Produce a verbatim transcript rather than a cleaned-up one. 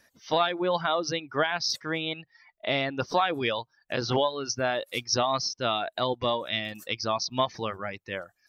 flywheel housing, grass screen, and the flywheel, as well as that exhaust uh, elbow and exhaust muffler right there.